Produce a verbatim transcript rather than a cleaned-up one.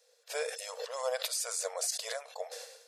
или оплюването с замаскиран